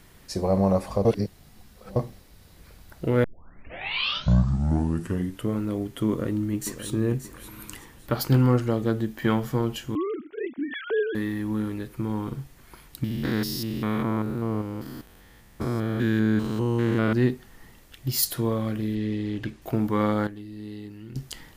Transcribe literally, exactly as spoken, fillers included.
C'est vraiment la frappe. Et- Ouais, avec toi, Naruto, anime exceptionnel. Personnellement, je le regarde depuis enfant, tu vois. Et ouais, honnêtement, euh, euh, regardez l'histoire, les, les combats, les,